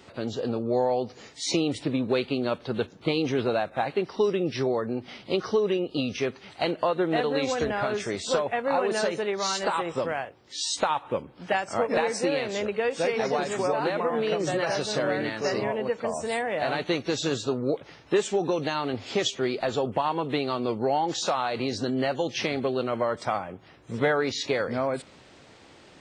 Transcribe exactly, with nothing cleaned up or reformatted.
And the world seems to be waking up to the dangers of that fact, including Jordan, including Egypt, and other Middle everyone Eastern knows, countries. So look, everyone I would knows say that Iran stop is a them. Threat. Stop them. That's what right. we're That's doing. The, answer. the negotiations are whatever means necessary, Nancy. Then you're in a different scenario. And I think this is the this will go down in history as Obama being on the wrong side. He's the Neville Chamberlain of our time. Very scary. No, it's